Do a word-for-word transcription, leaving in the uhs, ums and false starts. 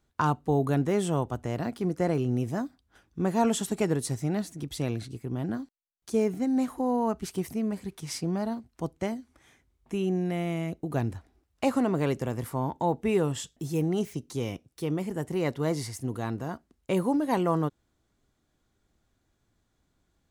Από Ουγγαντέζο πατέρα και μητέρα Ελληνίδα. Μεγάλωσα στο κέντρο της Αθήνας, στην Κυψέλη συγκεκριμένα. Και δεν έχω επισκεφτεί μέχρι και σήμερα ποτέ την ε, Ουγγάντα. Έχω ένα μεγαλύτερο αδερφό, ο οποίος γεννήθηκε και μέχρι τα τρία του έζησε στην Ουγγάντα. Εγώ μεγαλώνω